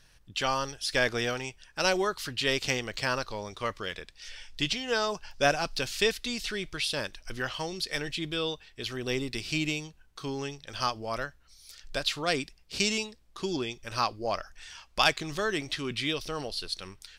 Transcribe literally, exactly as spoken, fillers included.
John Scaglione, and I work for J K Mechanical Incorporated. Did you know that up to fifty-three percent of your home's energy bill is related to heating, cooling, and hot water? That's right, heating, cooling, and hot water. By converting to a geothermal system,